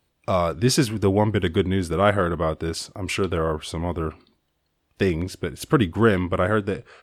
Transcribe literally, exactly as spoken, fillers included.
Uh, this is the one bit of good news that I heard about this. I'm sure there are some other things, but it's pretty grim. But I heard that